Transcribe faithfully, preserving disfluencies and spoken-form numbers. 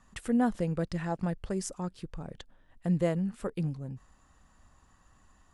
for nothing but to have my place occupied, and then for England.